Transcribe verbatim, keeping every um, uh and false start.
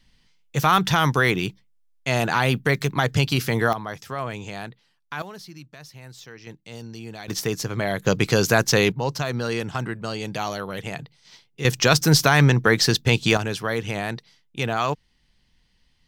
If I'm Tom Brady and I break my pinky finger on my throwing hand, I want to see the best hand surgeon in the United States of America because that's a multi-million, hundred million dollar right hand. If Justin Steinman breaks his pinky on his right hand, you know,